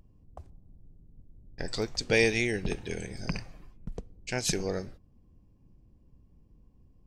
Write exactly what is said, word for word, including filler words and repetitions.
I clicked the bed here and didn't do anything. I'm trying to see what I'm...